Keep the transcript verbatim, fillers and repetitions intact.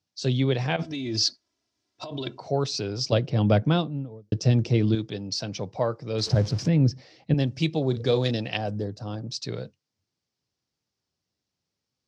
So you would have these public courses like Camelback Mountain or the ten K loop in Central Park, those types of things. And then people would go in and add their times to it.